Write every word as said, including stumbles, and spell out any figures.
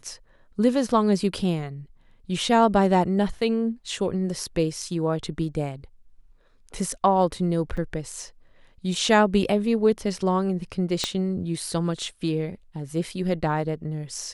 that, live as long as you can. You shall by that nothing shorten the space you are to be dead. 'Tis all to no purpose. You shall be every whit as long in the condition you so much fear as if you had died at nurse.